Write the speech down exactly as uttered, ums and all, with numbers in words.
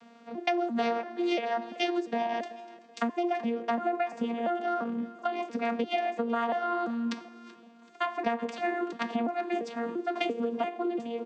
It was there, yeah, it was bad. I think I knew I would rest you alone. On Instagram, the years a lot of I forgot the term, I can't remember the term. Somebody sleep like women feel.